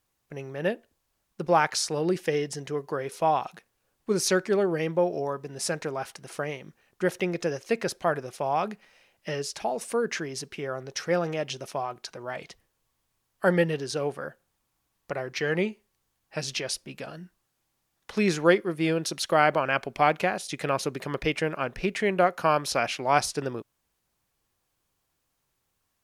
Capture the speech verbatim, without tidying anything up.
Opening minute. The black slowly fades into a gray fog, with a circular rainbow orb in the center left of the frame, drifting into the thickest part of the fog as tall fir trees appear on the trailing edge of the fog to the right. Our minute is over, but our journey has just begun. Please rate, review, and subscribe on Apple Podcasts. You can also become a patron on patreon.com slash lost in the movie.